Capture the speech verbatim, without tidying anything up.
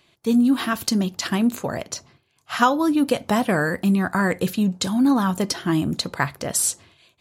then you have to make time for it. How will you get better in your art if you don't allow the time to practice?